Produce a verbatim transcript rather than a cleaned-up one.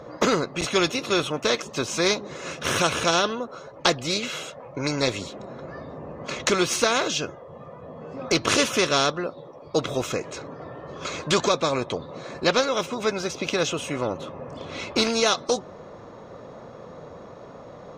puisque le titre de son texte c'est Chacham Adif Min Navi, que le sage est préférable au prophète. De quoi parle-t-on? Là-bas, le Rav Kook va nous expliquer la chose suivante. Il n'y a aucun